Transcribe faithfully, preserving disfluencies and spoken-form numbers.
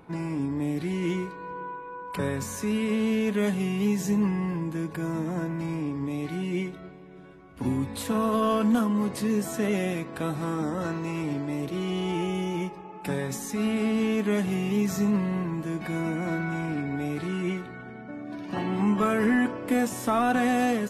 मेरी कैसी रही जिंदगानी मेरी, पूछो न मुझसे कहानी मेरी। कैसी रही जिंदगानी मेरी, अंबर के सारे